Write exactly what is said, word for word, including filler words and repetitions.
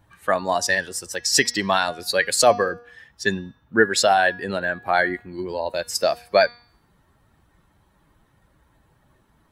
from Los Angeles. It's like sixty miles. It's like a suburb. It's in Riverside, Inland Empire. You can Google all that stuff. But